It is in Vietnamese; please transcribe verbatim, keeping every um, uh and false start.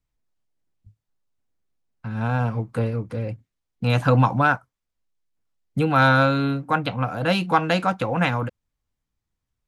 À, ok ok, nghe thơ mộng á. Nhưng mà quan trọng là ở đây quanh đấy có chỗ nào